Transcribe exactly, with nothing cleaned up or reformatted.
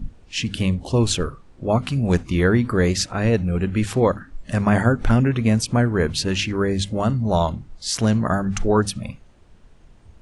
She came closer, walking with the airy grace I had noted before, and my heart pounded against my ribs as she raised one long, slim arm towards me.